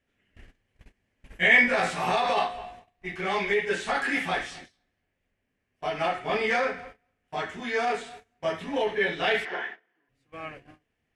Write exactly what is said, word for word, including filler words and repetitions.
And the Sahaba Ikram made the sacrifices for not one year, for two years, but throughout their lifetime.